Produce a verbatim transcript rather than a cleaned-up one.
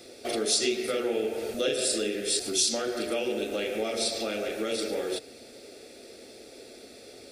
For state and federal legislators for smart development like water supply, like reservoirs.